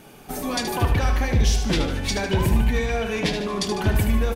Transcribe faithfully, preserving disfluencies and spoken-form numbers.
Du einfach gar kein Gespür. Ich leide Wut, Regen und du kannst wieder